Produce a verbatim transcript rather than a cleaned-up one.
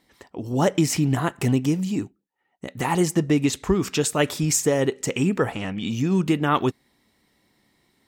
What is he not going to give you? That is the biggest proof. Just like he said to Abraham, you did not with